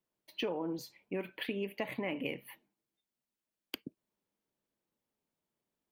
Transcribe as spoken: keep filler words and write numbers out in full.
Jones yw'r prif dechnegydd.